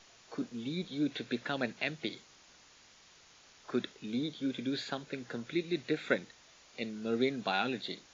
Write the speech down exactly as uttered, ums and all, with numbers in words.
could lead you to become an M P, could lead you to do something completely different in marine biology.